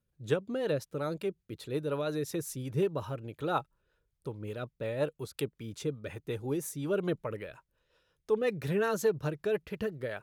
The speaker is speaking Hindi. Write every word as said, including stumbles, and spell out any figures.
जब मैं रेस्तरां के पिछले दरवाजे से सीधे बाहर निकला तो मेरा पैर उसके पीछे बहते हुए सीवर में पड़ गया तो मैं घृणा से भर कर ठिठक गया।